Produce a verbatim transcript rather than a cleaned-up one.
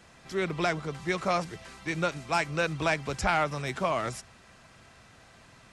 Thrill the Black because Bill Cosby did nothing like nothing black but tires on their cars.